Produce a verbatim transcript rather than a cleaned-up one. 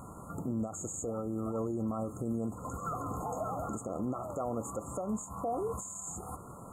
necessary, really, in my opinion. I'm just going to knock down its defense points.